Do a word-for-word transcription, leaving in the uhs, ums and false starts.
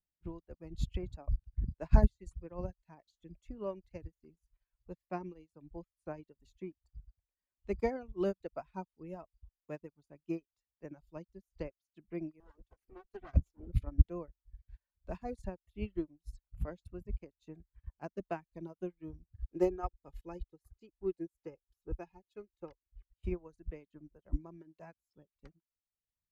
road that went straight up. The houses were all attached in two long terraces with families on both sides of the street. The girl lived about halfway up, where there was a gate, then a flight of steps to bring you out of Matarazzo in the front door. The house had three rooms. First was the kitchen, at the back another room, and then up a flight of steep wooden steps with a hatch on top. Here was the bedroom that her mum and dad slept in.